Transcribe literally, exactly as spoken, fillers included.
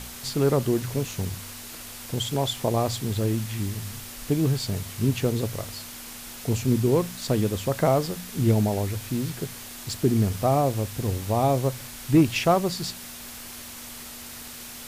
acelerador de consumo. Então, se nós falássemos aí de período recente, vinte anos atrás, o consumidor saía da sua casa, ia a uma loja física, experimentava, provava, deixava-se